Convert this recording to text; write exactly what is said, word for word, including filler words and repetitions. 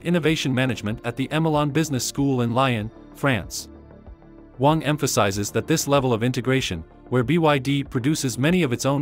Innovation Management at the Emelon Business School in Lyon, France. Wang emphasizes that this level of integration, where B Y D produces many of its own